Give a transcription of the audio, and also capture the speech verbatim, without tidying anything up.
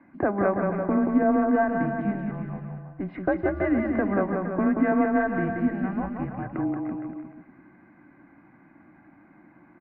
kitabula bukulu gy'Abaganda ekinnono. Ekika ky'emmere ekitabula bukulu gy'Abaganda ekinnono ge matooke.